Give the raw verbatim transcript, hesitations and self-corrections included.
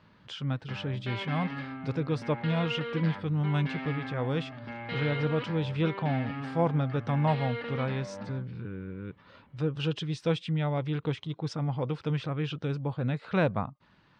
trzy metry sześćdziesiąt, do tego stopnia, że Ty mi w pewnym momencie powiedziałeś, że jak zobaczyłeś wielką formę betonową, która jest w, w rzeczywistości miała wielkość kilku samochodów, to myślałeś, że to jest bochenek chleba.